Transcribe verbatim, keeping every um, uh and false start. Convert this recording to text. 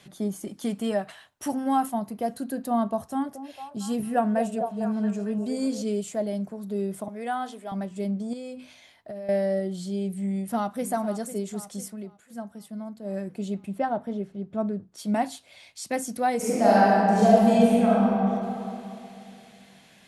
qui c'est qui était, heu, pour moi, enfin, en tout cas, tout autant importante. J'ai vu un match de coupe du monde du rugby, j'ai je suis allée à une course de Formule un, j'ai vu un match de N B A, heu, j'ai vu enfin, après ça, on va dire, c'est les choses qui sont les plus impressionnantes, heu, que j'ai pu faire. Après, j'ai fait plein de petits matchs. Je sais pas si toi, est-ce que tu as déjà vécu un